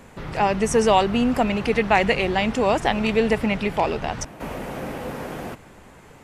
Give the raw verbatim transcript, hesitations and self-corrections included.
Uh, this has all been communicated by the airline to us, and we will definitely follow that.